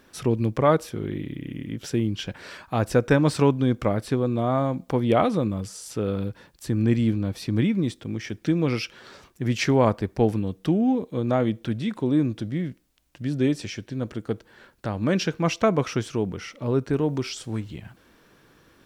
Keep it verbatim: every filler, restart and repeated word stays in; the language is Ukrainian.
сродну працю і, і все інше. А ця тема сродної праці, вона пов'язана з цим нерівна всім рівність, тому що ти можеш відчувати повноту навіть тоді, коли ну, тобі, тобі здається, що ти, наприклад, та, в менших масштабах щось робиш, але ти робиш своє.